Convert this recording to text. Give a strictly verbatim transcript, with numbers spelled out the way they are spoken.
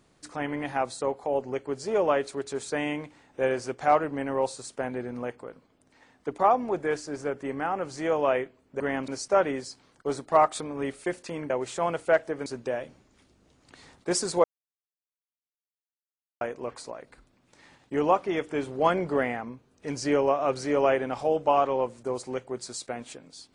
claiming to have so-called liquid zeolites, which are saying that it is a powdered mineral suspended in liquid. The problem with this is that the amount of zeolite that grams in the studies was approximately fifteen that was shown effective in a day. This is what it looks like. You're lucky if there's one gram in zeol of zeolite in a whole bottle of those liquid suspensions.